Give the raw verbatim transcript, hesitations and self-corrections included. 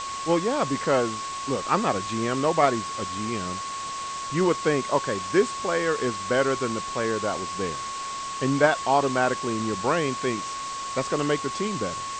Well, yeah, because, look, I'm not a G M. Nobody's a G M. You would think, okay, this player is better than the player that was there. And that automatically in your brain thinks that's going to make the team better.